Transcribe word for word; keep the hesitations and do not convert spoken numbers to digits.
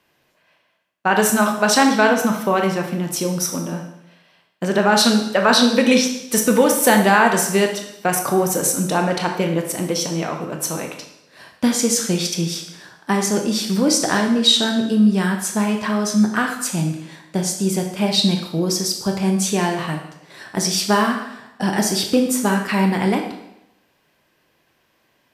war das noch, wahrscheinlich war das noch vor dieser Finanzierungsrunde. Also da war schon, da war schon wirklich das Bewusstsein da, das wird was Großes und damit habt ihr ihn letztendlich dann ja auch überzeugt. Das ist richtig. Also ich wusste eigentlich schon im Jahr zweitausendachtzehn, dass dieser Technik großes Potenzial hat. Also ich war, also ich bin zwar keine Elekt-